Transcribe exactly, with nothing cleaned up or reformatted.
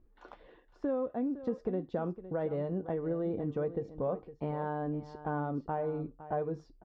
So I'm just going to jump right in. I really enjoyed this book, and um, I I was